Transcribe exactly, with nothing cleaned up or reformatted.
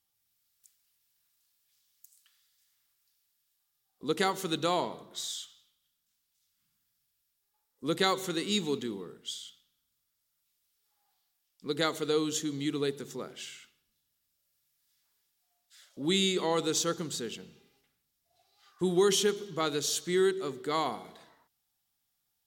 Look out for the dogs. Look out for the evildoers. Look out for those who mutilate the flesh. We are the circumcision, who worship by the Spirit of God